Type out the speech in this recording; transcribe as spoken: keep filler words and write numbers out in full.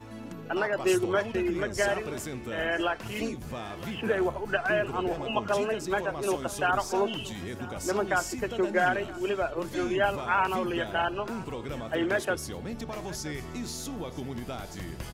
annaga deegaanka ma gaarin laakiin siday wax u dhaceen aan wax u maqalnay meeshaas inuu khasaaro culus nimankaas ka soo gaaray waliba horjoogayaal caan ah oo la yaqaano ay meeshaas especialmente para você e sua comunidade.